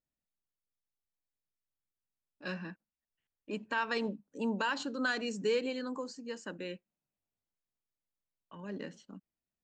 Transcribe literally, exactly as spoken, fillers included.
Aham. E estava em- embaixo do nariz dele e ele não conseguia saber. Olha só.